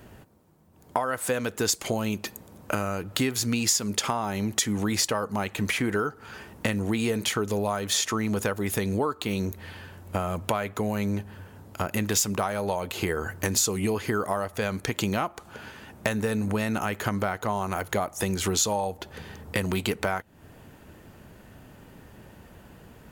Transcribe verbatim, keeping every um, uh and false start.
R F M at this point uh, gives me some time to restart my computer and re-enter the live stream with everything working uh, by going uh, into some dialogue here. And so you'll hear R F M picking up, and then when I come back on, I've got things resolved and we get back.